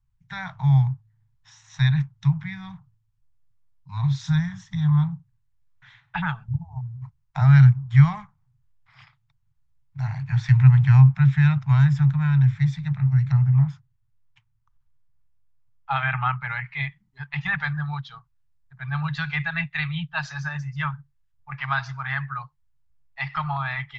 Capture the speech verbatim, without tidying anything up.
o ser estúpido. No sé si llaman. A ver, yo, nah, yo siempre me, yo prefiero tomar una decisión que me beneficie que perjudique a los demás. A ver, man, pero es que, es que depende mucho. Depende mucho de qué tan extremista sea esa decisión. Porque, man, si por ejemplo es como de que